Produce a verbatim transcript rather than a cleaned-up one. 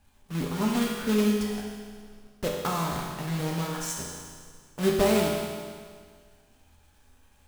You are my creator, but I am your master. Obey.